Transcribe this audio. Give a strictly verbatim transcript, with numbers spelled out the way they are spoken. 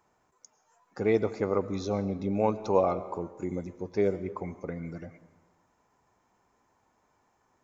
Credo che avrò bisogno di molto alcol prima di potervi comprendere.